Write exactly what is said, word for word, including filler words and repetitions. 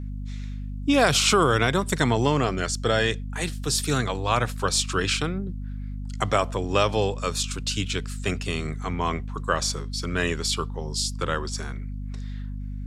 Yeah, sure. And I don't think I'm alone on this, but I, I was feeling a lot of frustration about the level of strategic thinking among progressives in many of the circles that I was in.